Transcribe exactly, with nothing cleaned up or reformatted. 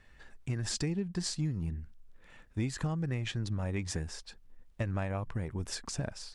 In a state of disunion, these combinations might exist and might operate with success.